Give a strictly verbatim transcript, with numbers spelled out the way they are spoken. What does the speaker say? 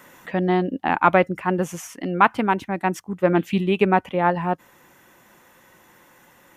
können, äh, arbeiten kann. Das ist in Mathe manchmal ganz gut, wenn man viel Legematerial hat.